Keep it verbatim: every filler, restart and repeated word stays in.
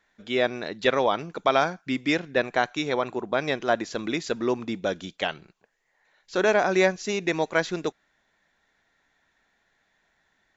bagian jeroan, kepala, bibir, dan kaki hewan kurban yang telah disembelih sebelum dibagikan. Saudara, Aliansi Demokrasi untuk